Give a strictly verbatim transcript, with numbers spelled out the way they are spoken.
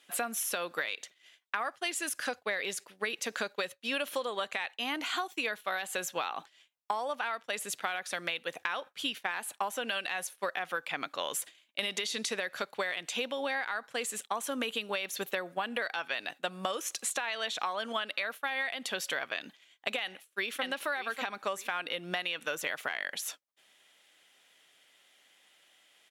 That sounds so great. Our Place's cookware is great to cook with, beautiful to look at, and healthier for us as well. All of Our Place's products are made without P FAS, also known as forever chemicals. In addition to their cookware and tableware, Our Place is also making waves with their Wonder Oven, the most stylish all-in-one air fryer and toaster oven. Again, free from and the forever from chemicals free. found in many of those air fryers.